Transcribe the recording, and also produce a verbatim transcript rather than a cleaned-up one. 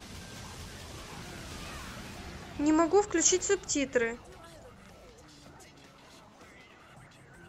не могу включить субтитры